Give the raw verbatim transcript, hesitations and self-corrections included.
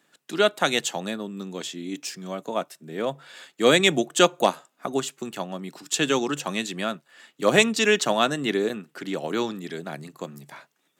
뚜렷하게 정해놓는 것이 중요할 것 같은데요. 여행의 목적과 하고 싶은 경험이 구체적으로 정해지면 여행지를 정하는 일은 그리 어려운 일은 아닐 겁니다.